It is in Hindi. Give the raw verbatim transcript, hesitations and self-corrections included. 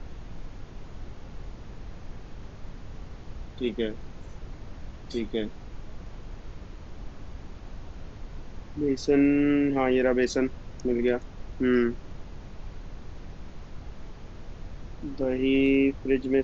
ठीक है, ठीक है। बेसन, हाँ ये रहा बेसन। मिल गया। हम्म। दही फ्रिज में